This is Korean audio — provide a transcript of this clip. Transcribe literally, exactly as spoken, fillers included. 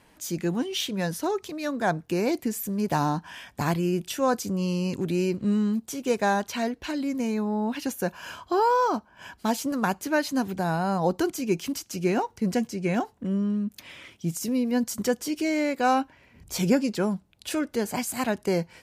지금은 쉬면서 김희영과 함께 듣습니다. 날이 추워지니 우리 음 찌개가 잘 팔리네요 하셨어요. 아, 맛있는 맛집 하시나 보다. 어떤 찌개? 김치찌개요? 된장찌개요? 음, 이쯤이면 진짜 찌개가 제격이죠. 추울 때 쌀쌀할 때